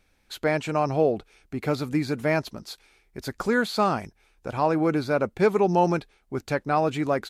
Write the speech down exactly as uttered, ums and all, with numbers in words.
Expansion on hold because of these advancements. It's a clear sign that Hollywood is at a pivotal moment with technology like